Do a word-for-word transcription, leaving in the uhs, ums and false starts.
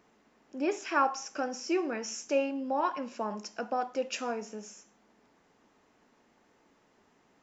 This helps consumers stay more informed about their choices.